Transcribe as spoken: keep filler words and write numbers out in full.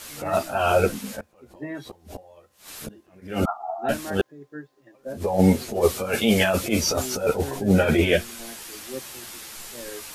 är ett företag som har liknande grundläggande. De står för inga tillsatser och onödighet.